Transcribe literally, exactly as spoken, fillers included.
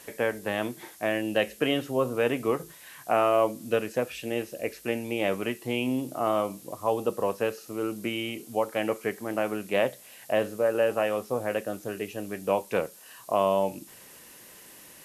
At them, and the experience was very good. Uh, the receptionist explained me everything, uh, how the process will be, what kind of treatment I will get, as well as I also had a consultation with doctor. Um,